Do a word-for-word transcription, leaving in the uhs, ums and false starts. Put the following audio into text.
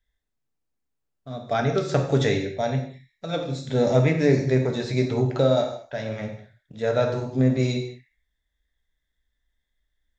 हाँ, पानी तो सबको चाहिए पानी। मतलब उस- अभी दे, देखो जैसे कि धूप का टाइम है, ज्यादा धूप में भी